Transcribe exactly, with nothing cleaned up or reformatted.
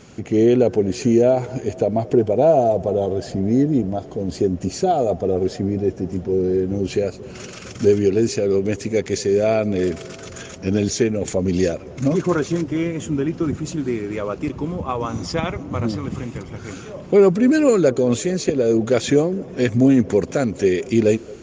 que la policía está más preparada para recibir y más concientizada para recibir este tipo de denuncias de violencia doméstica que se dan eh, en el seno familiar, ¿no? Dijo recién que es un delito difícil de, de abatir. ¿Cómo avanzar para hacerle frente a los agentes? Bueno, primero la conciencia y la educación es muy importante y la